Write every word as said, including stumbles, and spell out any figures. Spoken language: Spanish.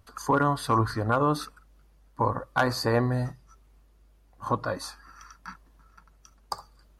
fueron solucionados por A S M Js.